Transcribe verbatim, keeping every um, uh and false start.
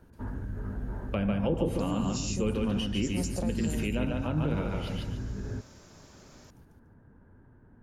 Beim Autofahren sollte man stets mit den Fehlern anderer rechnen.